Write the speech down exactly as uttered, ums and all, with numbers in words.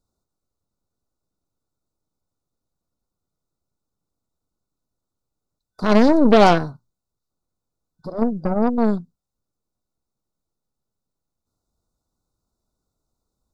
Caramba! Grandona.